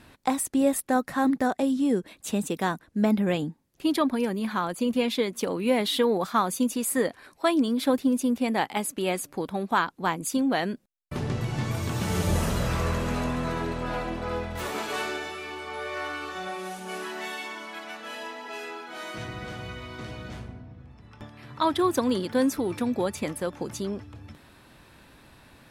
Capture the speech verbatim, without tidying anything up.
sbs.com.au 前斜杠 mentoring。听众朋友你好，今天是九月十五号星期四，欢迎您收听今天的 S B S 普通话晚新闻。澳洲总理敦促中国谴责普京。